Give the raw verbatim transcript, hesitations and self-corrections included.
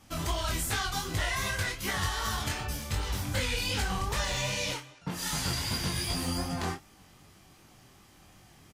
Voice of America, V O A.